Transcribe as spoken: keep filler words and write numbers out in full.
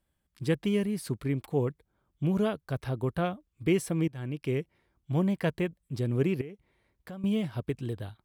ᱡᱟᱹᱛᱤᱭᱟᱹᱨᱤ supreme court ᱢᱩᱨᱟᱜ ᱠᱟᱛᱷᱟᱜᱚᱴᱟ ᱵᱮᱼᱥᱟᱝᱵᱤᱫᱷᱟᱱᱤᱠ ᱮ ᱢᱚᱱᱮ ᱠᱟᱛᱮᱫ ᱡᱟᱱᱩᱣᱟᱨᱤ ᱨᱮ ᱠᱟᱹᱢᱤᱭ ᱦᱟᱹᱯᱤᱫ ᱞᱮᱫᱟ ᱾